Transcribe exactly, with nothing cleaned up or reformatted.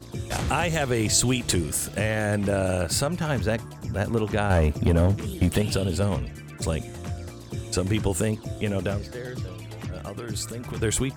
I have a sweet tooth, and uh, sometimes that, that little guy, you know, he thinks on his own. It's like some people think, you know, downstairs, and uh, others think with their sweet